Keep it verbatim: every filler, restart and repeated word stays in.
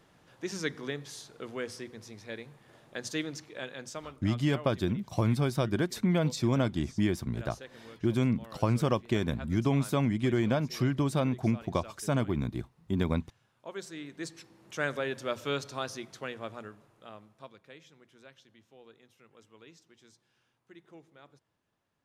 위기에 빠진 건설사들의 측면 지원하기 위해서입니다. 요즘 건설업계에는 유동성 위기로 인한 줄도산 공포가 확산하고 있는데요. 이내관